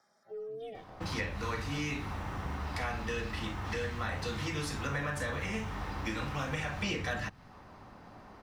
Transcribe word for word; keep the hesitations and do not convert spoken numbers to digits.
เขียนโดยที่การเดินผิดเดินใหม่จนพี่รู้สึกเริ่มไม่มั่นใจว่าเอ๊ะหรือน้องพลอยไม่แฮปปี้กับการถ่าย